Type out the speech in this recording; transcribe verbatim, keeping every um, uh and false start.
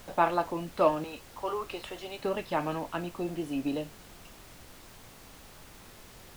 Parla con Tony, colui che i suoi genitori chiamano amico invisibile.